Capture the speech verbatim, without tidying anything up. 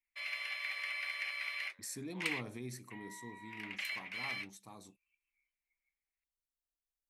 E você lembra uma vez que começou a vir uns quadrados, uns tazos